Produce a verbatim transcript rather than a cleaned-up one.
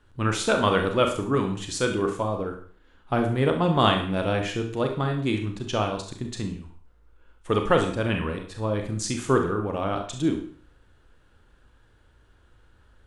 When her stepmother had left the room, she said to her father, "I have made up my mind that I should like my engagement to Giles to continue, for the present at any rate, till I can see further what I ought to do."